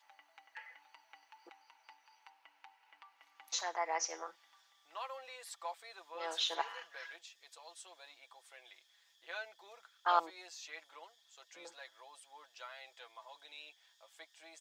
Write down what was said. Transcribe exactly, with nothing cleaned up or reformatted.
是要带闸鞋吗？ Not only is coffee the world's favorite beverage, it's also very eco-friendly. Here in Coorg, coffee is shade-grown, so trees like rosewood, giant uh, mahogany, uh, fig trees